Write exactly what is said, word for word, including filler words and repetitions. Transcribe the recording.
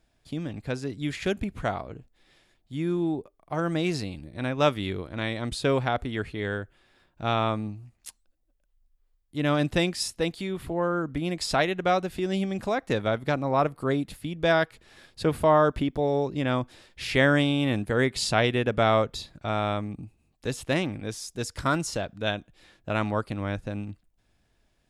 human, because you should be proud. You are amazing, and I love you, and I, I'm so happy you're here. Um, you know, and thanks, thank you for being excited about the Feeling Human Collective. I've gotten a lot of great feedback so far. People, you know, sharing and very excited about um, this thing, this this concept that that I'm working with, and